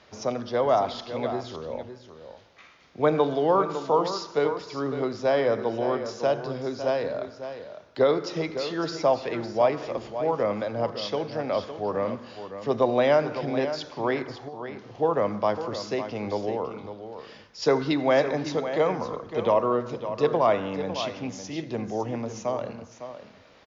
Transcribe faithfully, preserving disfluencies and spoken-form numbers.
son of Joash, king of Israel. When the Lord first spoke through Hosea, the Lord said to Hosea, "Go take to yourself a wife of whoredom and have children of whoredom, for the land commits great whoredom by forsaking the Lord." So he went and took Gomer, the daughter of Diblaim, and she conceived and bore him a son.